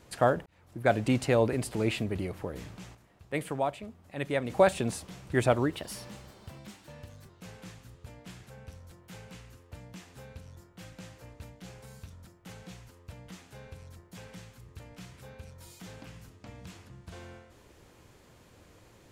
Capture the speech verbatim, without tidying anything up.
card, we've got a detailed installation video for you. Thanks for watching, and if you have any questions, here's how to reach us.